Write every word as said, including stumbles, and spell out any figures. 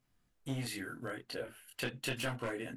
easier, right, to, to, to jump right in.